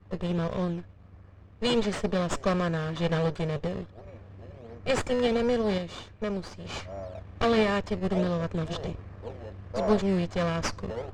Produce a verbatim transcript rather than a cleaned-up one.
odejmal on. Vím, že jsi byla zklamaná, že na lodi nebyli. Jestli mě nemiluješ, nemusíš, ale já tě budu milovat navždy. Zbožňuji tě, lásko.